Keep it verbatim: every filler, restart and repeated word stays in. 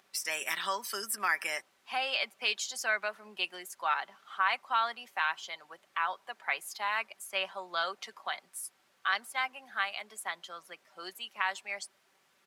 Stay at Whole Foods Market. Hey, it's Paige DeSorbo from Giggly Squad. High quality fashion without the price tag. Say hello to Quince. I'm snagging high-end essentials like cozy cashmere